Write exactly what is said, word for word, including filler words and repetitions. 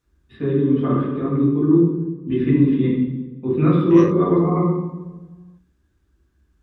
ساري ومش عارف الكلام ده كله بيفيدني في ايه، وفي نفس الوقت بقى بعرف.